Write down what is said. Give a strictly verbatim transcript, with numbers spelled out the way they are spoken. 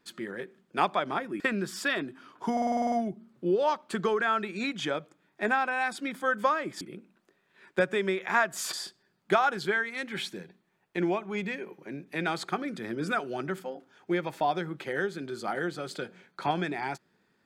Spirit, not by my lead, in the sin, who walked to go down to Egypt and not ask me for advice, that they may add. God is very interested in what we do and, and us coming to him. Isn't that wonderful? We have a Father who cares and desires us to come and ask.